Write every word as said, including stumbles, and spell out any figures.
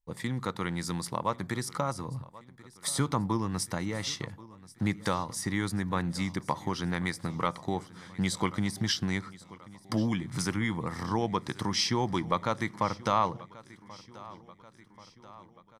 Фильм, который незамысловато пересказывала. Все там было настоящее. Металл, серьезные бандиты, похожие на местных братков, нисколько не смешных. Пули, взрывы, роботы, трущобы и богатые кварталы.